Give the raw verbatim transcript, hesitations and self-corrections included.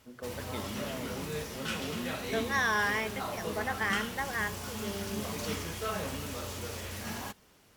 Câu tiết kiệm. Đúng rồi, tiết kiệm có đáp án, đáp án thì